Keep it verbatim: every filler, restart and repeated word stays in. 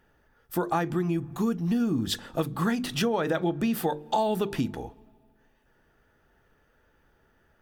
For I bring you good news of great joy that will be for all the people.